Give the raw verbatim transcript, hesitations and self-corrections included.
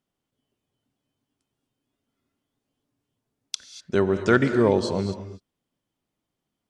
There were thirty girls on the